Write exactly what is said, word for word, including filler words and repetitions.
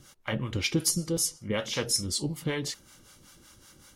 Ein unterstützendes, wertschätzendes Umfeld